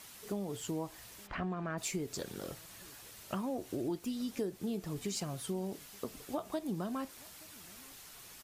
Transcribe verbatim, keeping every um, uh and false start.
跟我说他妈妈确诊了，然后我我第一个念头就想说，我我你妈妈